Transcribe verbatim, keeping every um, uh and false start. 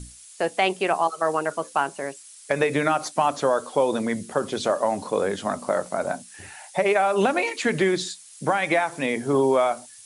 So thank you to all of our wonderful sponsors. And they do not sponsor our clothing. We purchase our own clothing. I just want to clarify that. Hey, uh, let me introduce Brian Gaffney, who uh,